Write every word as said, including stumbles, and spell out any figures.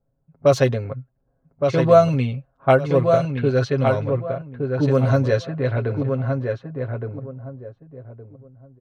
बासायदोंमोन। थेवबो आंनि हार्ड वर्कआ थोजासे नङामोन। गुबुन हानजायासो देरहादोंमोन। गुबुन हानजायासो देरहादोंमोन।